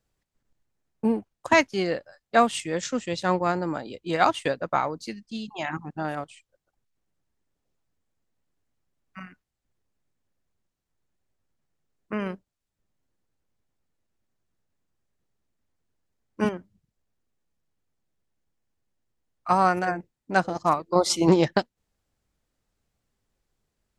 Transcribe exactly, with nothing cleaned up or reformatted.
嗯，会计要学数学相关的吗？也也要学的吧？我记得第一年好像要学。嗯嗯嗯，哦，那那很好，恭喜你。